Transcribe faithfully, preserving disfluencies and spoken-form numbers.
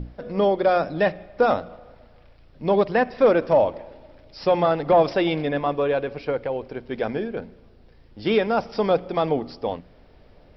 några lätta, något lätt företag som man gav sig in i när man började försöka återuppbygga muren. Genast så mötte man motstånd.